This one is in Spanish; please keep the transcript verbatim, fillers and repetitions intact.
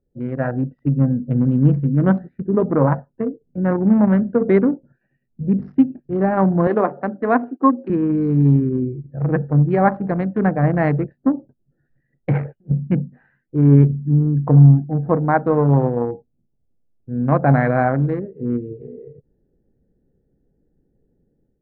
que era DeepSeek en, en un inicio. Yo no sé si tú lo probaste en algún momento, pero DeepSeek era un modelo bastante básico que respondía básicamente a una cadena de texto eh, con un formato no tan agradable. Eh,